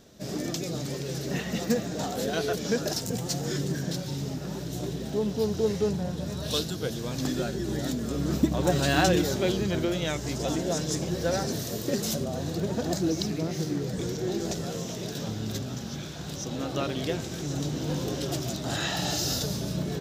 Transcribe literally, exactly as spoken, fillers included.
twin twin twin twin कल जो पहली बार मुझे आ रही थी अब हाँ यार इस पहले से मेरे को भी यहाँ थी कल ही आने की जगह सपना तार लिया